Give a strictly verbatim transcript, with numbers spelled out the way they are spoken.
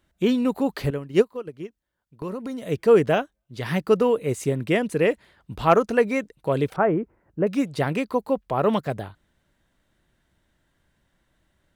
ᱤᱧ ᱱᱩᱠᱩ ᱠᱷᱮᱞᱳᱰᱤᱭᱟᱹ ᱠᱚ ᱞᱟᱹᱜᱤᱫ ᱜᱚᱨᱚᱵᱤᱧ ᱟᱹᱭᱠᱟᱹᱣ ᱮᱫᱟ ᱡᱟᱦᱟᱸᱭ ᱠᱚᱫᱚ ᱮᱥᱤᱭᱟᱱ ᱜᱮᱢᱥ ᱨᱮ ᱵᱷᱟᱨᱚᱛ ᱞᱟᱹᱜᱤᱫ ᱠᱳᱣᱟᱞᱤᱯᱷᱟᱭ ᱞᱟᱹᱜᱤᱫ ᱡᱟᱸᱜᱮ ᱠᱚᱠᱚ ᱯᱟᱨᱚᱢ ᱟᱠᱟᱫᱟ ᱾